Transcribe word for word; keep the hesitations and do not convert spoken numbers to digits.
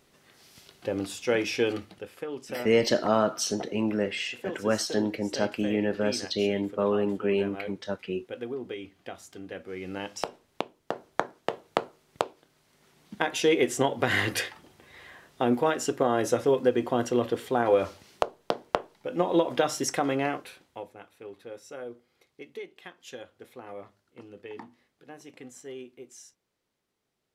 Demonstration, the filter. Theatre Arts and English at Western Kentucky University in Bowling Green, demo, Kentucky. But there will be dust and debris in that. Actually, it's not bad. I'm quite surprised. I thought there'd be quite a lot of flour. But not a lot of dust is coming out of that filter, so it did capture the flour in the bin. But as you can see, it's